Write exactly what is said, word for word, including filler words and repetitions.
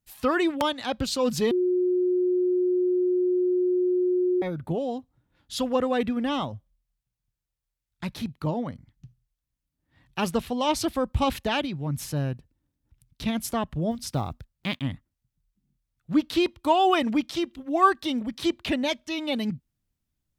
thirty-one episodes in, goal. So what do I do now? I keep going. As the philosopher Puff Daddy once said, can't stop, won't stop. Uh-uh. We keep going. We keep working. We keep connecting and engaging.